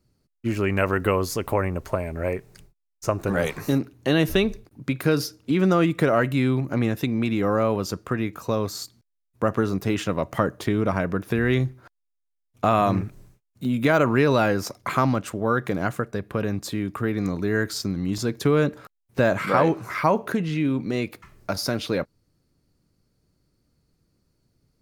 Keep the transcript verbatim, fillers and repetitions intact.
usually never goes according to plan, right? Something right. And and I think because even though you could argue, I mean, I think Meteoro was a pretty close representation of a part two to Hybrid Theory. Um, mm. You got to realize how much work and effort they put into creating the lyrics and the music to it. That how right. how could you make essentially a